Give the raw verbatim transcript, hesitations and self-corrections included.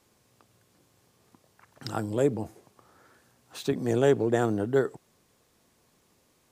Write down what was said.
I can label, stick me a label down in the dirt.